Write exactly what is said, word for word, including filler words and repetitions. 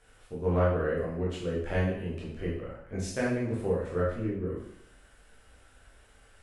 for the library on which lay pen, ink, and paper, and standing before it rapidly wrote.